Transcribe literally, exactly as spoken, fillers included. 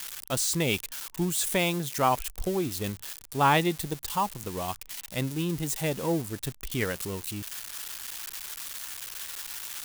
A snake, whose fangs dropped poison, glided to the top of the rock and leaned his head over to peer at Loki.